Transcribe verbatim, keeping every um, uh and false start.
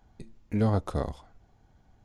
le raccord.